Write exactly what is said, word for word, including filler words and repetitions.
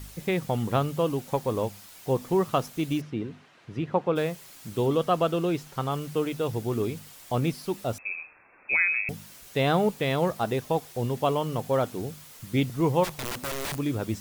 সেই সম্ভ্ৰান্ত লোকসকলক কঠোৰ শাস্তি দিছিল যিসকলে দৌলতাবাদলৈ স্থানান্তৰিত হ'বলৈ অনিচ্ছুক আছিল। তেওঁ তেওঁৰ আদেশক অনুপালন নকৰাটো বিদ্ৰোহৰ বুলি ভাবিছিল।